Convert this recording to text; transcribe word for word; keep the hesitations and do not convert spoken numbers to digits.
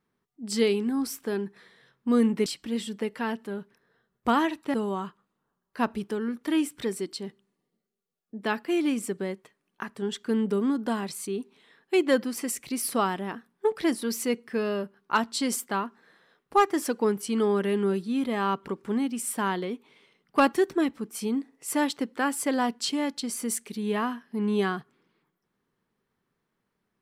Jane Austen, mândră și prejudecată, partea a doua, capitolul treisprezece. Dacă Elizabeth, atunci când domnul Darcy îi dăduse scrisoarea, nu crezuse că acesta poate să conțină o reînnoire a propunerii sale, cu atât mai puțin se așteptase la ceea ce se scria în ea.